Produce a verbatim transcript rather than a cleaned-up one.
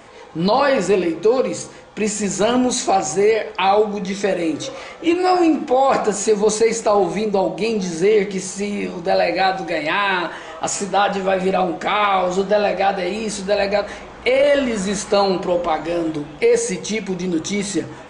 Nós, eleitores, precisamos fazer algo diferente. E não importa se você está ouvindo alguém dizer que se o delegado ganhar, a cidade vai virar um caos, o delegado é isso, o delegado... Eles estão propagando esse tipo de notícia